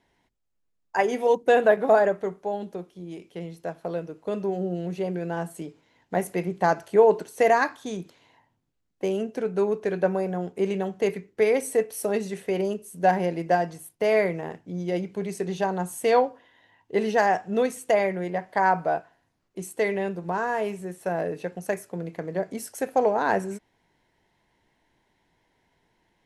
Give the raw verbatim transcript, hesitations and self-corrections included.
Aí, voltando agora para o ponto que, que a gente está falando, quando um gêmeo nasce mais pevitado que outro, será que dentro do útero da mãe não, ele não teve percepções diferentes da realidade externa? E aí, por isso, ele já nasceu, ele já, no externo, ele acaba externando mais, essa, já consegue se comunicar melhor? Isso que você falou, ah, às vezes